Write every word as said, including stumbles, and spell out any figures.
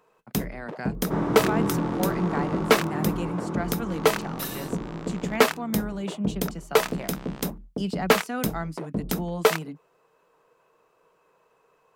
Doctor Erica provides support and guidance in navigating stress-related challenges to transform your relationship to self-care. Each episode arms you with the tools needed